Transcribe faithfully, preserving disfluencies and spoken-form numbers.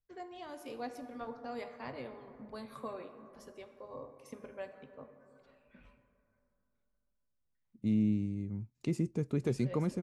Entretenido, sí, igual siempre me ha gustado viajar, es un, un buen hobby, un pasatiempo que siempre practico. ¿Y qué hiciste? ¿Estuviste ¿Qué iba a cinco decir? meses?